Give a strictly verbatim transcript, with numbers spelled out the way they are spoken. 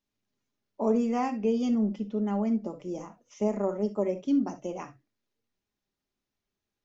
Hori da gehien hunkitu nauen tokia, Cerro Ricorekin batera.